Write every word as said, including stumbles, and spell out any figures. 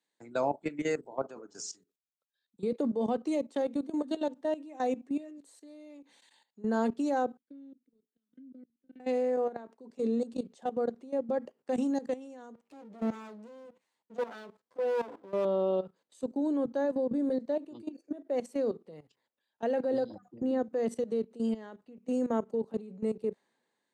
महिलाओं के लिए बहुत ज़बरदस्ती। ये तो बहुत ही अच्छा है क्योंकि मुझे लगता है कि आईपीएल से ना कि आपका प्रोत्साहन बढ़ता है और आपको खेलने की इच्छा बढ़ती है बट कहीं न कहीं आपका दिमागी जो आपको अ, सुकून होता है वो भी मिलता है हुँ। क्योंकि इसमें पैसे होते हैं। हुँ, अलग-अलग हुँ, हुँ। कंपनियाँ पैसे देती हैं, आपकी टीम आपको खरीदने के